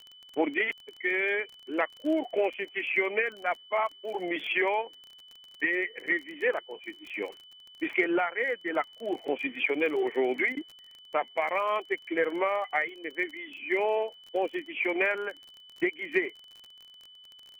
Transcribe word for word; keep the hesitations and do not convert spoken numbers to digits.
pour dire que la Cour constitutionnelle n'a pas pour mission de réviser la Constitution, puisque l'arrêt de la Cour constitutionnelle aujourd'hui s'apparente clairement à une révision constitutionnelle déguisée.